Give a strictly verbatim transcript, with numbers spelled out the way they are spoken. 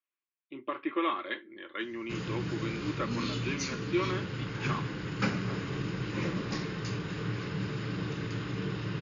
In particolare, nel Regno Unito fu venduta con la denominazione di Chum.